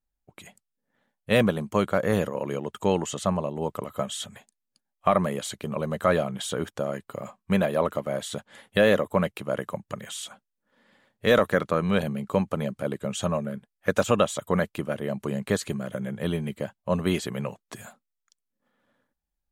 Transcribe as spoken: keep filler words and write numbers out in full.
Eemelin poika Eero oli ollut koulussa samalla luokalla kanssani. Armeijassakin olimme Kajaanissa yhtä aikaa, minä jalkaväessä ja Eero konekiväärikomppaniassa. Eero kertoi myöhemmin komppanianpäällikön sanoneen, että sodassa konekivääriampujen keskimääräinen elinikä on viisi minuuttia.